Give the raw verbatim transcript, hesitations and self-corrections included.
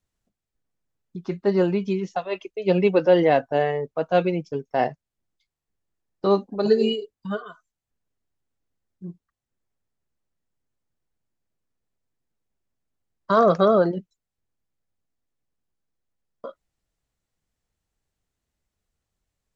कि कितना जल्दी चीजें, समय कितनी जल्दी बदल जाता है, पता भी नहीं चलता है। तो मतलब ये, हाँ। हाँ हाँ।